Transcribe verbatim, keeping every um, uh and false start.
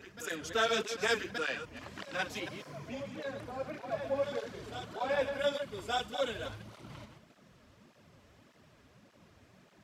اشتغل كامل ده znači koja je trenutno zatvorena